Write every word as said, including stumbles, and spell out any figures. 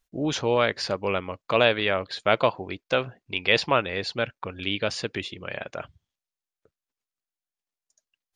Uus hooaeg saab olema Kalevi jaoks väga huvitav ning esmane eesmärk on liigasse püsima jääda.